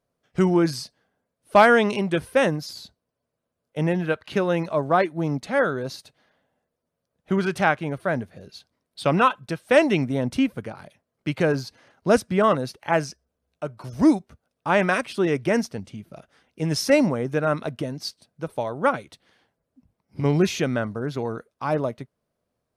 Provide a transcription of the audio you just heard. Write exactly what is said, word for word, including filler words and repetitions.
who was firing in defense and ended up killing a right-wing terrorist who was attacking a friend of his. So I'm not defending the Antifa guy because, let's be honest, as a group, I am actually against Antifa in the same way that I'm against the far right. Militia members, or I like to